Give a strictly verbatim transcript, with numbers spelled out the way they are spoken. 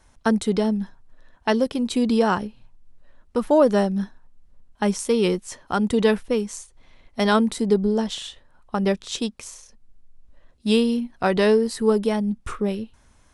Unto them I look into the eye, before them I say it unto their face, and unto the blush on their cheeks, Ye are those who again pray.